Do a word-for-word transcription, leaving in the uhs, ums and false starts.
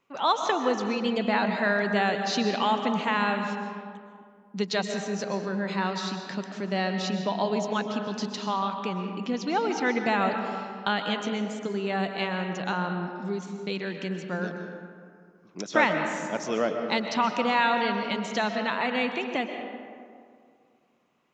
Also was reading about her that she would often have the justices over her house. She'd cook for them. She'd always want people to talk, and because we always heard about uh, Antonin Scalia and um, Ruth Bader Ginsburg. That's friends. Right. Absolutely right. And talk it out and, and stuff. And I, and I think that